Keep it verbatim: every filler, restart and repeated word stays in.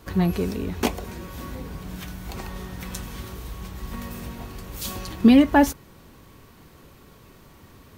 रखने के लिए। मेरे पास